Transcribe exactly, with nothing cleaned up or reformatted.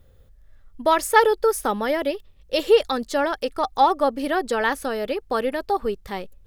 ବର୍ଷାଋତୁ ସମୟରେ ଏହି ଅଞ୍ଚଳ ଏକ ଅଗଭୀର ଜଳାଶୟରେ ପରିଣତ ହୋଇଥାଏ ।